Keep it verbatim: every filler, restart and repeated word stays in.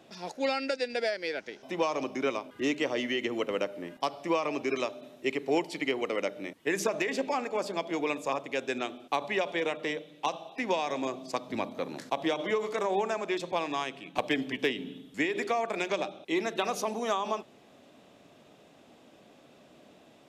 හකුලන්න දෙන්න බෑ මේ රටේ. අත්තිවාරම දිරලා ඒකේ හයිවේ ගෙවුවට වැඩක් නෑ. අත්තිවාරම දිරලා ඒකේ පෝට් සිටි ගෙවුවට වැඩක් නෑ. ඒ නිසා දේශපාලනික වශයෙන් අපි ඔයගොල්ලන්ට සහතිකයක් දෙන්නම්. අපි අපේ රටේ අත්තිවාරම ශක්තිමත් කරනවා. අපි අභියෝග කරන ඕනෑම දේශපාලන නායකයෙක් අපෙන් පිටින් වේදිකාවට නැගලා එන ජන සමූහය ආමන්ත්‍රණය